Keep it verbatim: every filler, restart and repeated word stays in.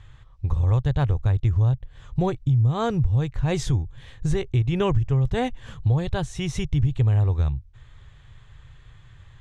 ঘৰত এটা ডকাইতি হোৱাত মই ইমান ভয় খাইছো যে এদিনৰ ভিতৰতে মই এটা C C T V camera লগাম।